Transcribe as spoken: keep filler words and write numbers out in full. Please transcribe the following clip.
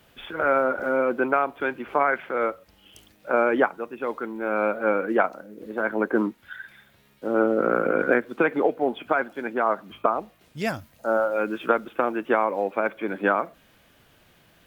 uh, uh, de naam vijfentwintig, uh, uh, ja, dat is ook een, uh, uh, ja, is eigenlijk een, uh, heeft betrekking op ons vijfentwintigjarig bestaan. Ja. Uh, dus wij bestaan dit jaar al vijfentwintig jaar.